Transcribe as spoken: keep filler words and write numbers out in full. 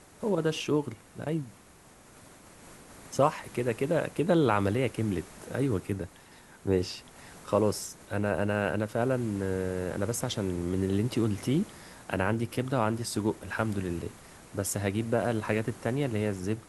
هو ده الشغل. ايوه صح كده كده كده العملية كملت. ايوه كده. ماشي. خلاص انا انا انا فعلا آه، انا بس عشان من اللي انتي قلتيه، انا عندي الكبدة وعندي السجق الحمد لله. بس هجيب بقى الحاجات التانية اللي هي الزبدة